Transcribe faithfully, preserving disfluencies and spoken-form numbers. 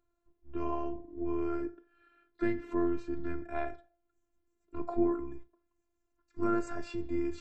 dog would think first and then act accordingly. Well, that's how she did.